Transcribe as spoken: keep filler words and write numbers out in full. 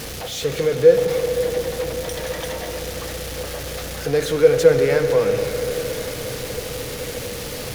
Shake him a bit. And next we're going to turn the amp on.